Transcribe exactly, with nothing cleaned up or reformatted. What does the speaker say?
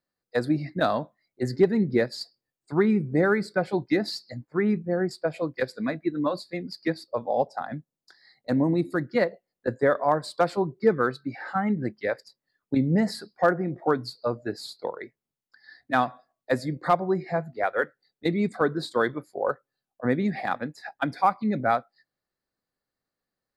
as we know, is given gifts, three very special gifts and three very special gifts that might be the most famous gifts of all time. And when we forget that there are special givers behind the gift, we miss part of the importance of this story. Now, as you probably have gathered, maybe you've heard this story before, or maybe you haven't. I'm talking about